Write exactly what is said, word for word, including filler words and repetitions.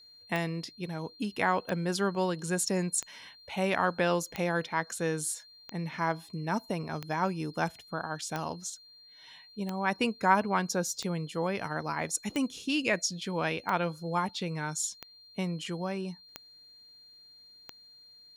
and, you know, eke out a miserable existence, pay our bills, pay our taxes, and have nothing of value left for ourselves. You know, I think God wants us to enjoy our lives. I think He gets joy out of watching us enjoy